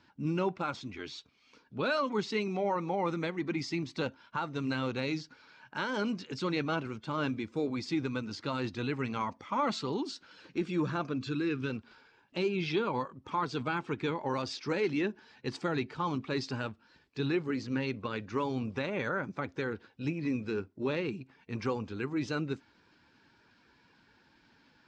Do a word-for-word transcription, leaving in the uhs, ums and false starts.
No passengers. Well, we're seeing more and more of them. Everybody seems to have them nowadays. And it's only a matter of time before we see them in the skies delivering our parcels. If you happen to live in Asia or parts of Africa or Australia, it's fairly commonplace to have deliveries made by drone there. In fact, they're leading the way in drone deliveries. And the